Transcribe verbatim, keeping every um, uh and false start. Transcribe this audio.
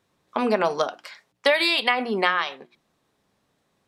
I'm gonna look. thirty-eight ninety-nine.